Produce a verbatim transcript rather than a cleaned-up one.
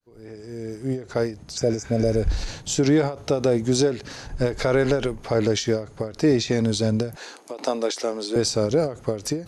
Üye kayıt çalışmaları sürüyor. Hatta da güzel kareler paylaşıyor AK Parti. Eşeğin üzerinde vatandaşlarımız vesaire AK Parti'ye.